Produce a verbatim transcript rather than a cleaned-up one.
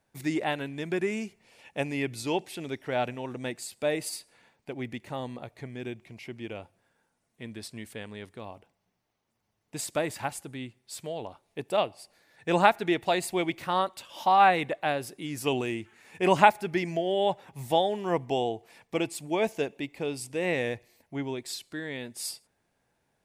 the anonymity and the absorption of the crowd in order to make space that we become a committed contributor in this new family of God. This space has to be smaller. It does. It'll have to be a place where we can't hide as easily. It'll have to be more vulnerable, but it's worth it because there we will experience